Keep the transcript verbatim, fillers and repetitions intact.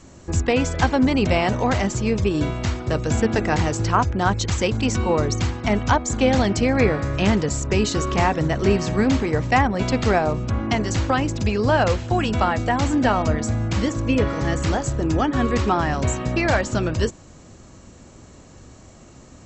space of a minivan or S U V. The Pacifica has top-notch safety scores, an upscale interior, and a spacious cabin that leaves room for your family to grow, and is priced below forty-five thousand dollars. This vehicle has less than one hundred miles. Here are some of this